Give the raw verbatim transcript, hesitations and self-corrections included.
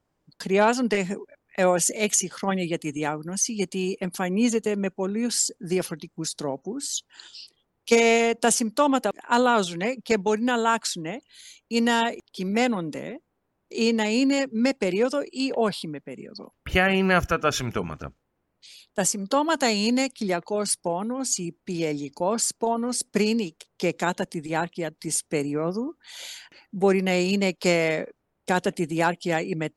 χρειάζονται έως έξι χρόνια για τη διάγνωση, γιατί εμφανίζεται με πολλούς διαφορετικούς τρόπους και τα συμπτώματα αλλάζουν και μπορεί να αλλάξουν ή να κυμαίνονται ή να είναι με περίοδο ή όχι με περίοδο. Ποια είναι αυτά τα συμπτώματα? Τα συμπτώματα είναι κοιλιακός πόνος ή πιελικός πόνος πριν και κατά τη διάρκεια της περίοδου. Μπορεί να είναι και κατά τη διάρκεια ή